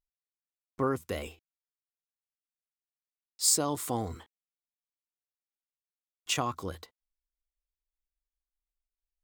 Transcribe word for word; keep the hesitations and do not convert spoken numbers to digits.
birthday, cell phone, chocolate.